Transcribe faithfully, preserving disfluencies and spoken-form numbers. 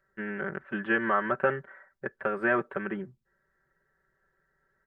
في الجيم عامة، التغذية والتمرين.